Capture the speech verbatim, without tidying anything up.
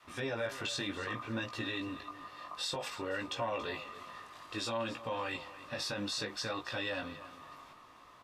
V L F receiver implemented in software entirely, designed by S M six L K M.